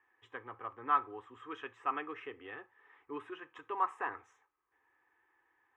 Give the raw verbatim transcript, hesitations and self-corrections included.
tak naprawdę na głos, usłyszeć samego siebie i usłyszeć, czy to ma sens.